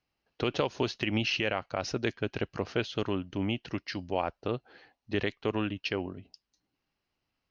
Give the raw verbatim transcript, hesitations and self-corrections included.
Toți au fost trimiși ieri acasă de către profesorul Dumitru Ciuboată, directorul liceului.